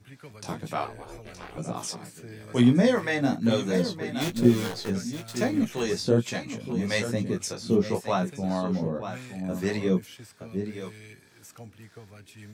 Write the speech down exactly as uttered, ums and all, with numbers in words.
talk about. It was awesome. Well, you may or may not know this, but YouTube is technically a search engine. You may think it's a social platform or a video, a video.